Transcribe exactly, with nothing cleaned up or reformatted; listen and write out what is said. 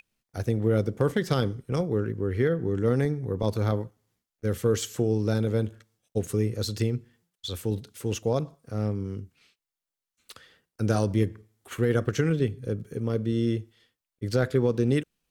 I think we're at the perfect time. You know, we're we're here, we're learning, we're about to have their first full LAN event, hopefully as a team, as a full full squad, um, and that'll be a great opportunity. It, it might be exactly what they need.